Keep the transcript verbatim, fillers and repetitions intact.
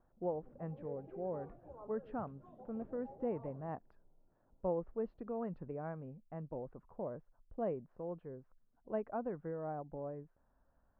Wolf and George Ward were chums from the first day they met. Both wished to go into the army, and both, of course, played soldiers, like other virile boys.